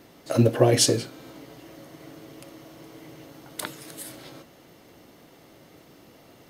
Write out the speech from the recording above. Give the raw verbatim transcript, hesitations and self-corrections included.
and the prices.